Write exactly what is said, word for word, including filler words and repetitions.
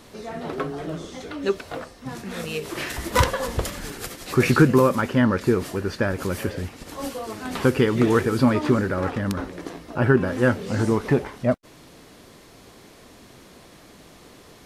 Nope. No need. Of course, you could blow up my camera too with the static electricity. It's okay, it would be worth it. It was only a two hundred dollar camera. I heard that, yeah. I heard a little tick. Yep.